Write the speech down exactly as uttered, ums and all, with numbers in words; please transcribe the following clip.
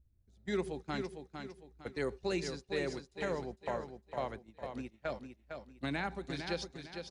It's a beautiful country, beautiful country, but there are places there with terrible poverty that need help. And Africa is just